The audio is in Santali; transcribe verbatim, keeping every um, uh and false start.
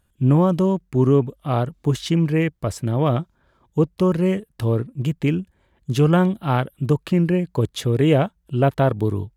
ᱱᱚᱣᱟ ᱫᱚ ᱯᱩᱨᱩᱵᱽ ᱟᱨ ᱯᱩᱪᱷᱤᱢ ᱨᱮ ᱯᱟᱥᱱᱟᱣᱟ, ᱩᱛᱛᱚᱨ ᱨᱮ ᱛᱷᱚᱨ ᱜᱤᱛᱤᱞ ᱡᱚᱞᱟᱝ ᱟᱨ ᱫᱚᱠᱷᱤᱱ ᱨᱮ ᱠᱚᱪᱪᱷᱚ ᱨᱮᱭᱟᱜ ᱞᱟᱛᱟᱨ ᱵᱩᱨᱩ ᱾